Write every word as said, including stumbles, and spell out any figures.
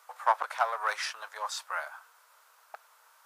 or proper calibration of your sprayer.